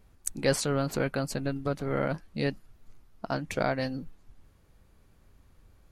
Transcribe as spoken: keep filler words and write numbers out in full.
Gas turbines were considered but were yet untried in